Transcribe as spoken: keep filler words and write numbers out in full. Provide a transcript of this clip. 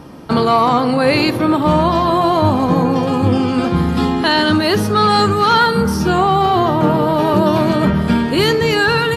I'm a long way from home, and I miss my loved one so. In the early